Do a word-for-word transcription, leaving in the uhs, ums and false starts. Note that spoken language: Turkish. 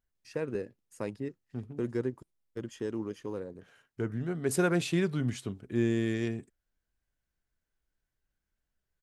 işler de sanki Hı hı. böyle garip garip şeylere uğraşıyorlar yani. Ya bilmiyorum. Mesela ben şeyi de duymuştum. Ee,